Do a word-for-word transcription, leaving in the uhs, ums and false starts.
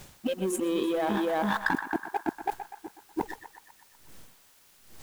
Ini sih, iya iya.